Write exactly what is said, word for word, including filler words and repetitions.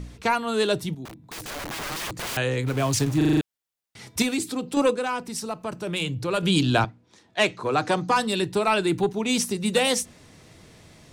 canone della tivù, eh, l'abbiamo sentito. Ti ristrutturo gratis l'appartamento, la villa. Ecco la campagna elettorale dei populisti di destra